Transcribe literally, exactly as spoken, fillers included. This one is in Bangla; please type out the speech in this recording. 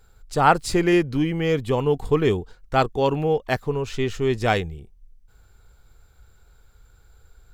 চার ছেলে দুই মেয়ের জনক হলেও তার কর্ম এখনো শেষ হয়ে যায়নি